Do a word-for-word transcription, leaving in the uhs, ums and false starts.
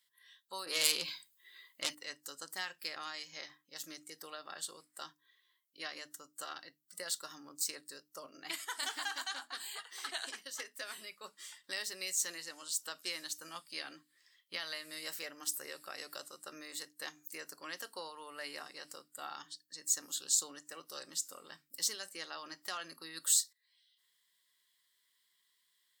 Voi ei. Et, et, tota, tärkeä aihe, jos miettii tulevaisuutta. Ja, ja tota, että pitäisiköhän mun siirtyä tonne. Ja sitten mä niin kuin löysin itseni semmoisesta pienestä Nokian jälleenmyyjäfirmasta, joka, joka tota, myy sitten tietokoneita kouluille ja, ja tota, sitten semmoiselle suunnittelutoimistolle. Ja sillä tiellä on, että tämä oli niin kuin yksi